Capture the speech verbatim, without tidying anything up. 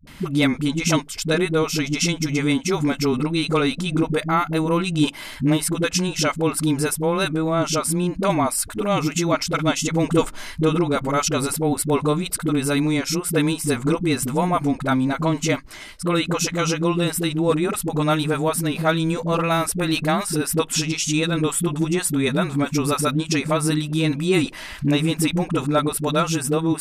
Biegiem pięćdziesiąt cztery do sześćdziesięciu dziewięciu w meczu drugiej kolejki grupy A Euroligi. Najskuteczniejsza w polskim zespole była Jasmine Thomas, która rzuciła czternaście punktów. To druga porażka zespołu z Polkowic, który zajmuje szóste miejsce w grupie z dwoma punktami na koncie. Z kolei koszykarze Golden State Warriors pokonali we własnej hali New Orleans Pelicans sto trzydzieści jeden do stu dwudziestu jeden w meczu zasadniczej fazy Ligi N B A. Najwięcej punktów dla gospodarzy zdobył